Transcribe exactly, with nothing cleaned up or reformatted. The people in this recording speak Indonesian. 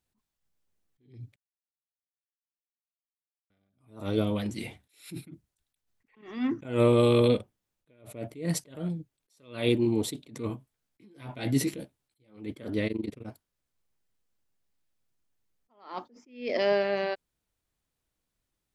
Mhm. Olahragawan sih. Mm-mm. Kalau Kak Fatia sekarang selain musik gitu, apa aja sih Kak yang dikerjain gitu lah? Kalau aku sih eh